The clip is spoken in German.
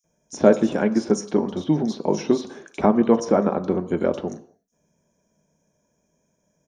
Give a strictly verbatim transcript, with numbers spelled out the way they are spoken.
zeitlich eingesetzte Untersuchungsausschuss kam jedoch zu einer anderen Bewertung.